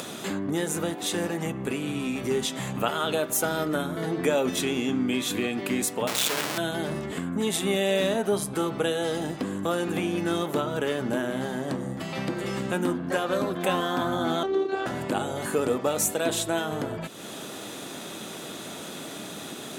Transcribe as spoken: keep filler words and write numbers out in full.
Dnes večer neprídeš váľať sa na gauči, myšlienky splašené. Nič nie je dosť dobré, len víno varené. Nuda veľká, tá choroba strašná.